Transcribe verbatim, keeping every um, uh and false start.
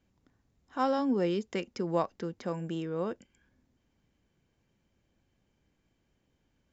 how long will it take to walk to Thong Bee Road